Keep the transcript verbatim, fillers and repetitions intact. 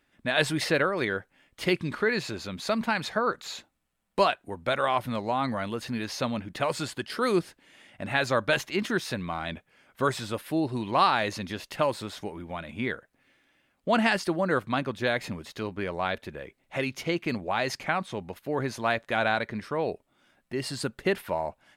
Now, as we said earlier, taking criticism sometimes hurts, but we're better off in the long run listening to someone who tells us the truth and has our best interests in mind versus a fool who lies and just tells us what we want to hear. One has to wonder if Michael Jackson would still be alive today had he taken wise counsel before his life got out of control. This is a pitfall